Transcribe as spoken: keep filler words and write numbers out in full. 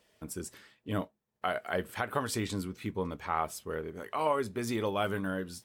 Is, you know, I, I've had conversations with people in the past where they'd be like, oh, I was busy at eleven, or I was